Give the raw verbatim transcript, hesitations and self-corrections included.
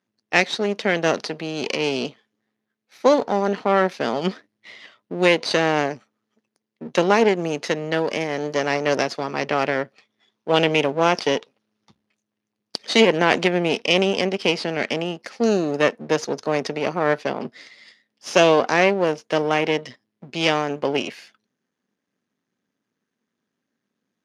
actually turned out to be a full-on horror film, which uh, delighted me to no end, and I know that's why my daughter wanted me to watch it. She had not given me any indication or any clue that this was going to be a horror film. So I was delighted beyond belief.